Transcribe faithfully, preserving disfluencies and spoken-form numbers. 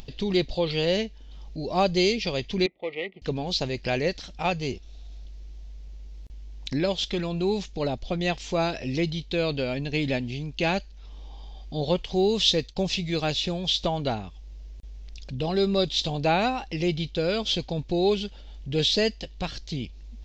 tous les projets, ou A D, j'aurai tous les projets qui commencent avec la lettre A D. Lorsque l'on ouvre pour la première fois l'éditeur de Unreal Engine quatre, on retrouve cette configuration standard. Dans le mode standard, l'éditeur se compose de sept parties.